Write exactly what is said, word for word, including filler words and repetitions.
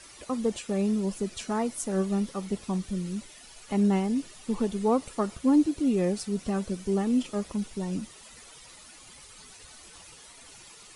of the train was a tried servant of the company, a man who had worked for twenty-two years without a blemish or complaint.